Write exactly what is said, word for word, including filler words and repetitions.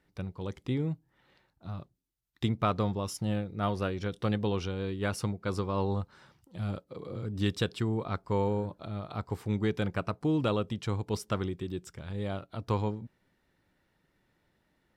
ten kolektív. A tým pádom vlastne naozaj, že to nebolo, že ja som ukazoval dieťaťu, ako, ako funguje ten katapult, ale tí, čo ho postavili, tie decká. Hej, a, a toho